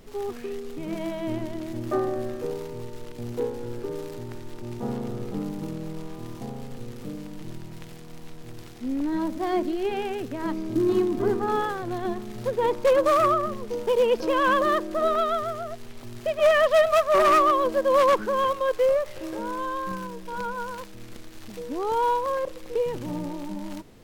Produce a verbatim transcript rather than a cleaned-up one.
На заре я с ним бывала, за селом встречала сад, свежим воздухом дышала.